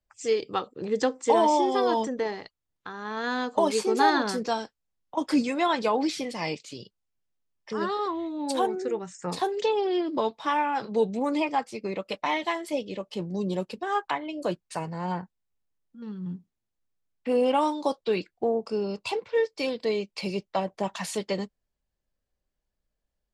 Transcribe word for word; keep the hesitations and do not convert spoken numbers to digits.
지, 막 유적지랑 신상 어어어. 같은데, 아, 어, 신사는 거기구나. 진짜, 어, 그 유명한 여우신사 알지? 아, 그, 어, 천, 들어봤어. 천 개, 뭐, 파란, 뭐, 문 해가지고, 이렇게 빨간색, 이렇게 문, 이렇게 막 깔린 거 있잖아. 음. 그런 것도 있고, 그, 템플들도 되게, 나, 나 갔을 때는